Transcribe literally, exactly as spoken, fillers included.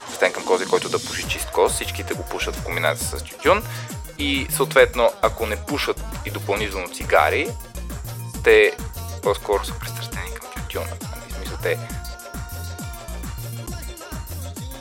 пластен към кози, който да пуши чист кос. Всичките го пушат в комбинация с тютюн. И съответно, ако не пушат и допълнително цигари, те по-скоро са пристрастени към тютюна. В смисъл, те